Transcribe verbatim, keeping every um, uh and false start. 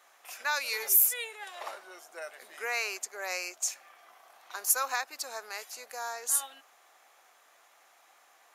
No use. I just that great, great. I'm so happy to have met you guys. Um,